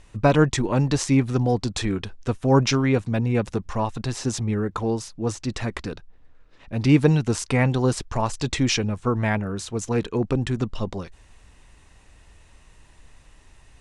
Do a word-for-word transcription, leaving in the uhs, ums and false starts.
Better to undeceive the multitude, the forgery of many of the prophetess's miracles was detected, and even the scandalous prostitution of her manners was laid open to the public.